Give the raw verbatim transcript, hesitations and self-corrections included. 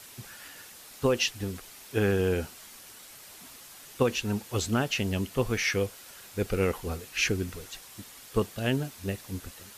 точним, е, точним означенням того, що ви перерахували, що відбувається. Тотальна некомпетентність.